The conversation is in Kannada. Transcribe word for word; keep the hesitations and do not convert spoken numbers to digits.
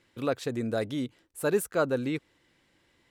ನಿರ್ಲಕ್ಷ್ಯದಿಂದಾಗಿ ಸರಿಸ್ಕಾದಲ್ಲಿ